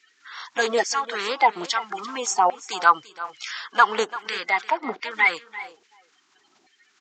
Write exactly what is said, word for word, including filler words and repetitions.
Lợi nhuận sau thuế đạt một trăm bốn mươi sáu tỷ đồng. Động lực để đạt các mục tiêu này